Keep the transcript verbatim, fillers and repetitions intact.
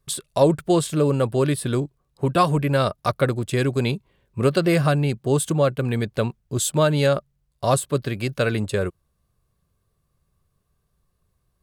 Out పోస్టులో ఉన్న పోలీసులు హుటాహుటిన అక్కడకు చేరుకుని మృతదేహాన్ని పోస్టుమార్టం నిమిత్తం ఉస్మానియా ఆసుపత్రికి తరలించారు.